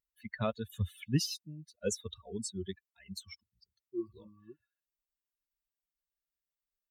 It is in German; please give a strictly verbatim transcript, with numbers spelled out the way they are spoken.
Zertifikate verpflichtend als vertrauenswürdig einzustufen sind. Mhm. So.